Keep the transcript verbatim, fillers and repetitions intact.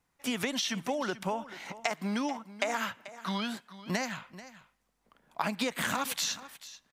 de vind symbolet på, at nu er Gud nær. Og han giver kraft